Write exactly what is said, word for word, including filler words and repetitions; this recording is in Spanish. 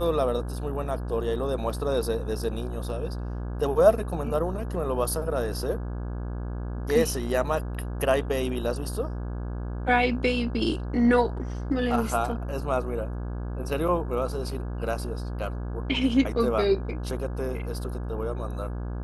la verdad es muy buen actor y ahí lo demuestra desde, desde niño, ¿sabes? Te voy a recomendar una que me lo vas a agradecer, que se llama Cry Baby. ¿La has visto? Cry Baby, no, no la he Ajá, visto. es más, mira, en serio me vas a decir gracias, Caro. Ahí te va. Ok, ok. Chécate esto que te voy a mandar.